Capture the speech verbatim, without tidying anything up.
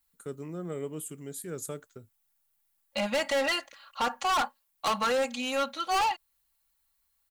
kadınların araba sürmesi yasaktı. Evet evet. Hatta abaya giyiyordu da